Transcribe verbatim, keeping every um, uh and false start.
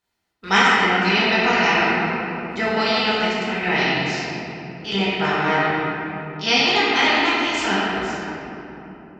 más de lo que ellos me pagaron, yo voy y los destruyo a ellos. Y les pagaron. Y hay una, hay una que hizo, pues,